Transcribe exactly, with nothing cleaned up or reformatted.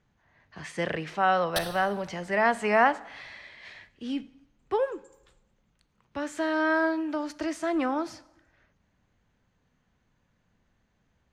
A ser rifado, ¿verdad? Muchas gracias. Y ¡pum! Pasan dos, tres años.